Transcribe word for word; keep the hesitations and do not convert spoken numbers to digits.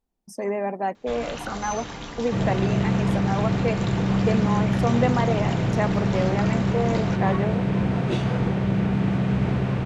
Soy de verdad que son aguas cristalinas y son aguas que que no son de marea, o sea, porque obviamente los callos